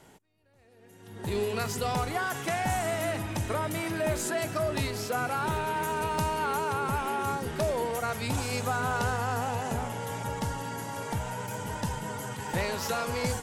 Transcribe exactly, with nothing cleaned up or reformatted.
Di una storia che tra mille secoli sarà ancora viva. Pensami